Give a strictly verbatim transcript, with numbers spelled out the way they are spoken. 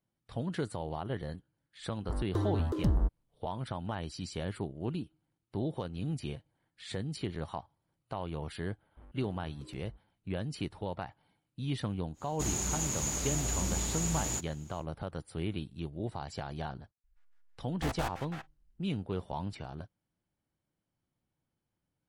同治走完了人生的最后一天，皇上脉息娴熟无力，毒火凝结，神气日耗，到有时六脉已绝，元气脱败。医生用高丽参等煎成的生脉引到了他的嘴里，已无法下咽了。同治驾崩，命归黄泉了。